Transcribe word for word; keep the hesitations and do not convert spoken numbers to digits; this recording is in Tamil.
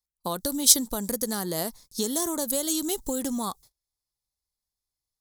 ஆட்டோமேஷன் பண்றதுனால எல்லாரோட வேலையுமே போயிடுமா?